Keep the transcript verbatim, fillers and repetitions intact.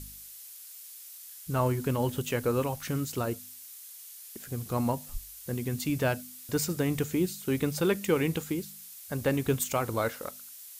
Now you can also check other options, like if you can come up, then you can see that this is the interface. So you can select your interface and then you can start Wireshark.